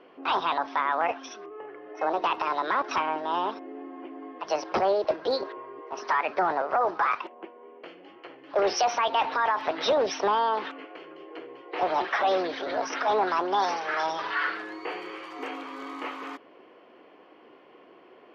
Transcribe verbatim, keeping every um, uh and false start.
I ain't had no fireworks. So when it got down to my turn, man, I just played the beat and started doing the robot. It was just like that part off of Juice, man. It went crazy. It was screaming my name, man.